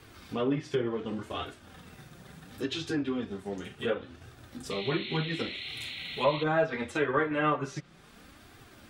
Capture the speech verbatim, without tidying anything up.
My least favorite was number five. It just didn't do anything for me. Yep. So what do you, what do you think? Well, guys, I can tell you right now, this is